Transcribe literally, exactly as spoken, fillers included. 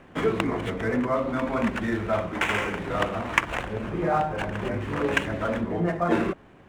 Eu sim, eu quero ir embora comer um pão de queijo da fruta de casa, não? Eu fui até, né? Tentar de novo.